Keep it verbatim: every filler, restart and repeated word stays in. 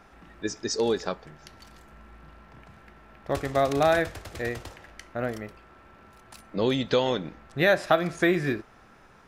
This this always happens. Talking about life. Okay, I know what you mean. No, you don't. Yes, having phases.